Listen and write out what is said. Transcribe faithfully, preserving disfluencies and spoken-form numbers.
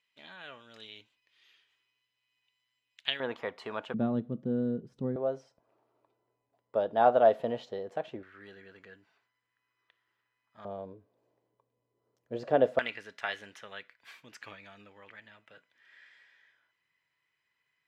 Yeah, I don't really. I didn't really care too much about like what the story was. But now that I finished it, it's actually really, really good. Um, which is kind of funny because it ties into like what's going on in the world right now. But